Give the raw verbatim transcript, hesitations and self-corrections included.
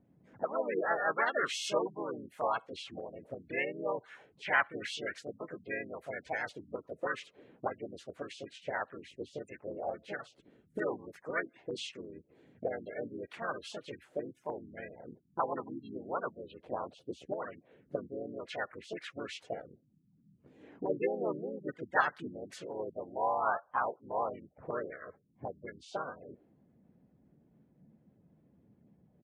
A really a, a rather sobering thought this morning from Daniel chapter six, the book of Daniel, fantastic book. The first, my goodness, the first six chapters specifically are just filled with great history and, and the account of such a faithful man. I want to read you one of those accounts this morning from Daniel chapter six, verse ten. When Daniel knew that the document or the law outline prayer had been signed,